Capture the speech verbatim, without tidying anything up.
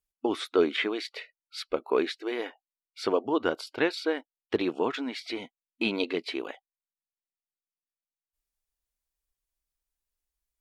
устойчивость, спокойствие, свобода от стресса, тревожности и негатива.